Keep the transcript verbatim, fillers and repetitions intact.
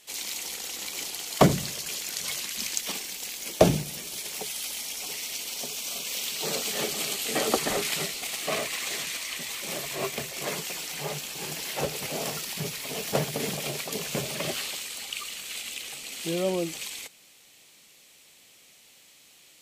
여러분